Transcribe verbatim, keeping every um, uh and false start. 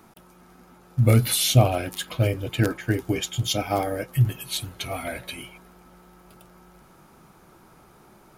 Both sides claim the territory of Western Sahara in its entirety.